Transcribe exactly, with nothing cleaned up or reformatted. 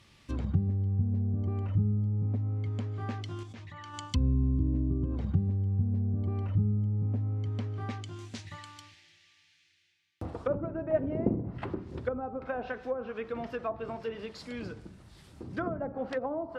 Peuple de Berrier, comme à peu près à chaque fois, je vais commencer par présenter les excuses de la conférence.